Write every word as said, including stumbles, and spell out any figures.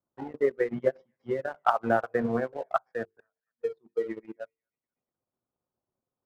Nadie debería siquiera hablar de nuevo acerca de superioridad.